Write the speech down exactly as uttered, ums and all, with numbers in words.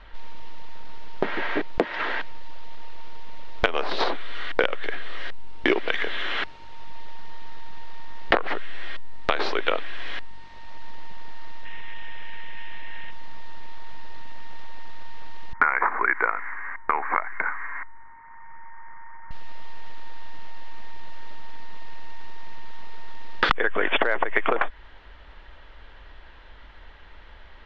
And let's, yeah, okay. You'll make it. Perfect. Nicely done. Nicely done. No fact. Everglades traffic, Eclipse.